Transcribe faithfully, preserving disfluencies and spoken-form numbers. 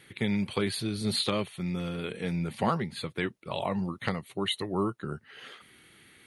chicken places and stuff, and the and the farming stuff, they a lot of them were kind of forced to work, or